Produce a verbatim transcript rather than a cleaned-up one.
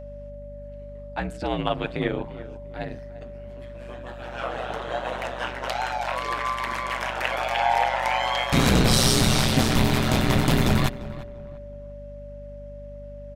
I'm still in love with you. I...